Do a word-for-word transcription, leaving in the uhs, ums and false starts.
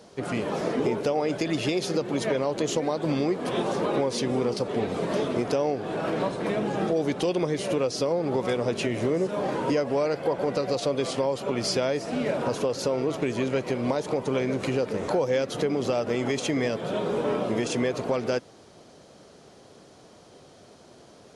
Enfim, então a inteligência da Polícia Penal tem somado muito com a segurança pública. Então, houve toda uma reestruturação no governo Ratinho Júnior e agora com a contratação desses novos policiais, a situação nos presídios vai ter mais controle ainda do que já tem. Correto, temos dado é investimento, investimento em qualidade.